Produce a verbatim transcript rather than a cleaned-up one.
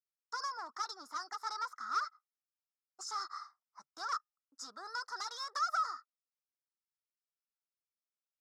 殿も狩りに参加されますか？しゃ、では、自分の隣へどうぞ。